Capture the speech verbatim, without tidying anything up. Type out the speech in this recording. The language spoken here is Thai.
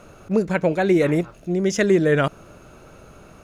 หมึกผัดผงกะหรี่อันนี้นี่ไม่ใช่ลินเลยเนาะ